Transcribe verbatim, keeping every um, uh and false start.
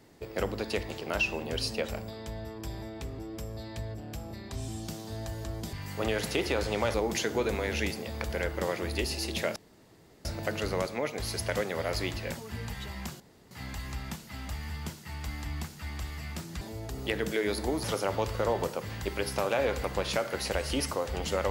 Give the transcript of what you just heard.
и робототехники нашего университета. В университете я занимаюсь за лучшие годы моей жизни, которые я провожу здесь и сейчас, а также за возможность всестороннего развития. Я люблю ю эс джи ю с разработкой роботов и представляю их на площадках всероссийского международного